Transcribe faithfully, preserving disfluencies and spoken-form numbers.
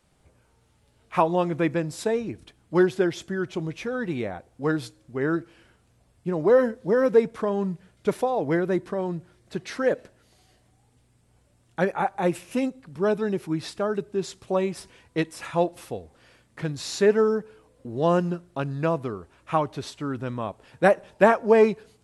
How long have they been saved? Where's their spiritual maturity at? Where's where, you know, where where are they prone to fall? Where are they prone to trip? I, I, I think, brethren, if we start at this place, it's helpful. Consider one another how to stir them up. That that way,